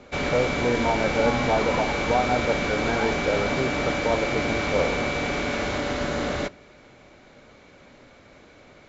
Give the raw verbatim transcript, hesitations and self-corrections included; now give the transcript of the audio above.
closely monitored by the Botswana Veterinary Services for quality control.